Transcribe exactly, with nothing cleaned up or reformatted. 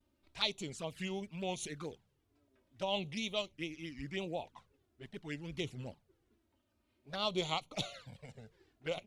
titans a few months ago. Don't give up, it, it, it didn't work. The people even gave more. Now they have, they,